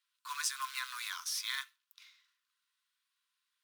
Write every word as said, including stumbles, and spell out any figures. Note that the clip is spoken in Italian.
Come se non mi annoiassi, eh?